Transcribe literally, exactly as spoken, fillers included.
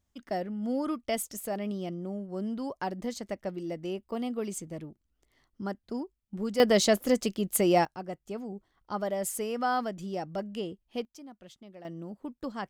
ತೆಂಡೂಲ್ಕರ್ ಮೂರು ಟೆಸ್ಟ್ ಸರಣಿಯನ್ನು ಒಂದೂ ಅರ್ಧಶತಕವಿಲ್ಲದೆ ಕೊನೆಗೊಳಿಸಿದರು ಮತ್ತು ಭುಜದ ಶಸ್ತ್ರಚಿಕಿತ್ಸೆಯ ಅಗತ್ಯವು ಅವರ ಸೇವಾವಧಿಯ ಬಗ್ಗೆ ಹೆಚ್ಚಿನ ಪ್ರಶ್ನೆಗಳನ್ನು ಹುಟ್ಟುಹಾಕಿತು.